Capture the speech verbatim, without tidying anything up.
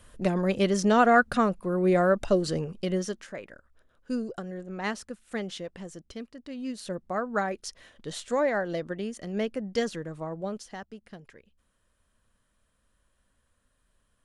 Montgomery, it is not our conqueror we are opposing. It is a traitor, who, under the mask of friendship, has attempted to usurp our rights, destroy our liberties, and make a desert of our once happy country.